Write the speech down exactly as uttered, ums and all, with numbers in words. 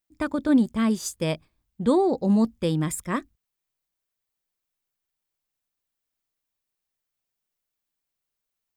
ったことに対してどう思っていますか？